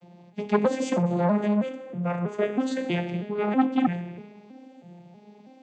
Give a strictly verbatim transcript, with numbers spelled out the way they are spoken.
¿En qué posición jugaba? La mujer no sabía que jugaba aquí.